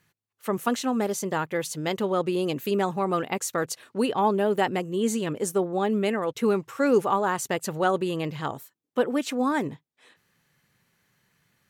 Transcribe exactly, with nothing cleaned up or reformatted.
From functional medicine doctors to mental well-being and female hormone experts, we all know that magnesium is the one mineral to improve all aspects of well-being and health. But which one?